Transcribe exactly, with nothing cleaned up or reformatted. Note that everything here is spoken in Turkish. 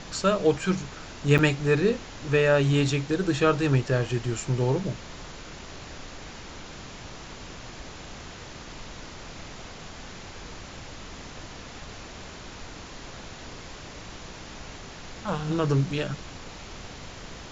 Yoksa o tür yemekleri veya yiyecekleri dışarıda yemeyi tercih ediyorsun, doğru mu? Ha, anladım ya.